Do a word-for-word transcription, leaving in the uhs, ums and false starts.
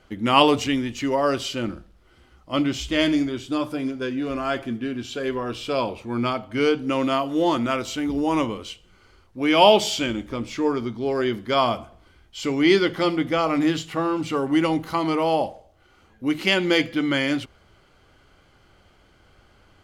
acknowledging that you are a sinner, understanding there's nothing that you and I can do to save ourselves. We're not good, no, not one, not a single one of us. We all sin and come short of the glory of God. So we either come to God on his terms or we don't come at all. We can't make demands.